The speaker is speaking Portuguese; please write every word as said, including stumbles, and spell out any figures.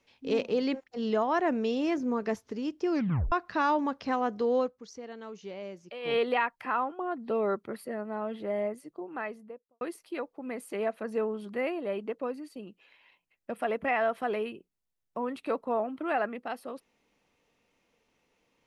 E ele Hum. melhora mesmo a gastrite ou ele só acalma aquela dor por ser analgésico? Ele acalma a dor por ser analgésico, mas depois que eu comecei a fazer uso dele, aí depois assim, eu falei pra ela, eu falei onde que eu compro, ela me passou